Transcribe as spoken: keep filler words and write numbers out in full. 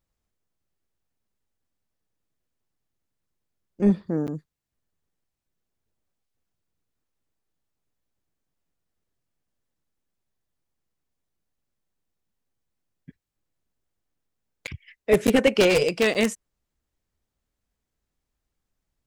Ujú. Eh, fíjate que que es